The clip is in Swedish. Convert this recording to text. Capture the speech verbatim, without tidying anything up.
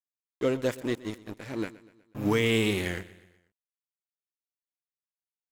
Gör det definitivt inte heller. Where?